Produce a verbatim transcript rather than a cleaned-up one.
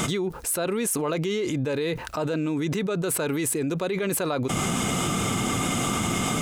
ಇವು ಸರ್ವಿಸ್ ಒಳಗೆಯೇ ಇದ್ದರೆ ಅದನ್ನು ವಿಧಿಬದ್ಧ ಸರ್ವಿಸ್ ಎಂದು ಪರಿಗಣಿಸಲಾಗುತ್ತದೆ.